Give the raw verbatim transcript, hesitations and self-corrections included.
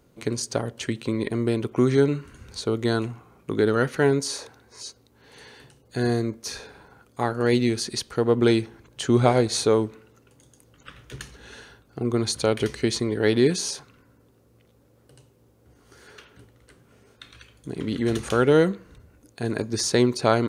You can start tweaking the ambient occlusion. So again, look at the reference, and our radius is probably too high, so I'm gonna start decreasing the radius, maybe even further, and at the same time